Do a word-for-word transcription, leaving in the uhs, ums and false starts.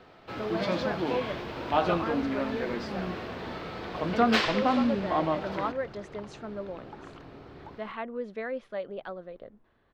부천서구 마전동이라는 데가 있어요. 검단 검단 아마. A moderate distance from the loins. The head was very slightly elevated.